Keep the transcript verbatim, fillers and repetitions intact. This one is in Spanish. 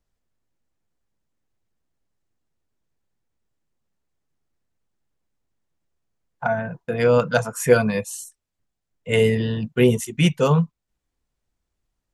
A ver, te digo las acciones. El Principito,